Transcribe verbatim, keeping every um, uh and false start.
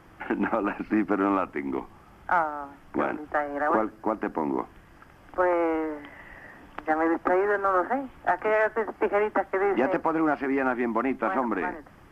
No, la sí, pero no la tengo. Ah, qué bueno, bonita era. Bueno. ¿Cuál, ¿Cuál te pongo? Pues... ya me he distraído, no lo sé. ¿A qué tijeritas que dices? Ya te pondré unas sevillanas bien bonitas, bueno, hombre. Vale.